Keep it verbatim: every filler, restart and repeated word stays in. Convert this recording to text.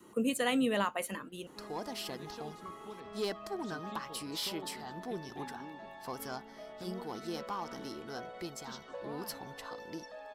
คุณพี่จะได้มีเวลาไปสนามบิน陀的神通也不能把局势全部扭转，否则因果业报的理论便将无从成立。